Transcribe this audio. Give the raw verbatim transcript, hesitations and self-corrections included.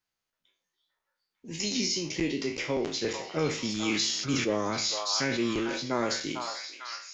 These included the calls of Orpheus, Mithras, Avril, Narcissus.